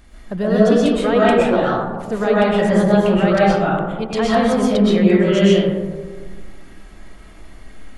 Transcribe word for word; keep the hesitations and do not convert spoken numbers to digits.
Ability to write well. If the writer has nothing to write about, it entitles him to mere derision.